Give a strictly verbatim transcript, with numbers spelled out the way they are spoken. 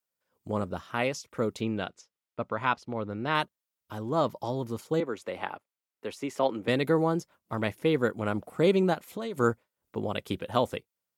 one of the highest protein nuts. But perhaps more than that, I love all of the flavors they have. Their sea salt and vinegar ones are my favorite when I'm craving that flavor but want to keep it healthy.